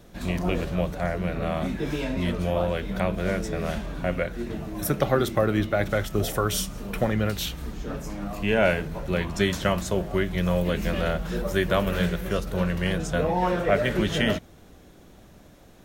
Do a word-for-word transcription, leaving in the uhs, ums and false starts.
Need a little bit more time and uh, need more like confidence and a high back. Is that the hardest part of these back-to-backs, those first twenty minutes? Yeah, like they jump so quick, you know, like and uh, they dominate the first twenty minutes, and I think we changed.